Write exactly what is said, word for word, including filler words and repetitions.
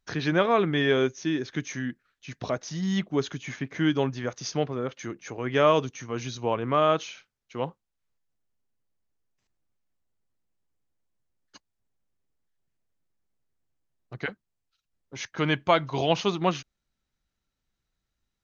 très général, mais euh, tu sais, est-ce que tu, tu pratiques ou est-ce que tu fais que dans le divertissement, c'est-à-dire que tu, tu regardes, ou tu vas juste voir les matchs, tu vois? Ok. Je connais pas grand-chose. Moi, je...